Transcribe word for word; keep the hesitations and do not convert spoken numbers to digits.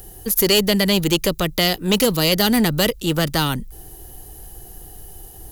சிறை தண்டனை விதிக்கப்பட்ட மிக வயதான நபர் இவர்தான்.